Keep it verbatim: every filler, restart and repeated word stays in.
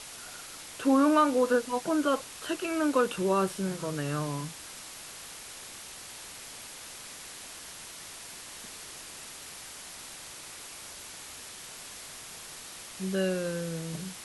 조용한 곳에서 혼자 책 읽는 걸 좋아하시는 거네요. 네.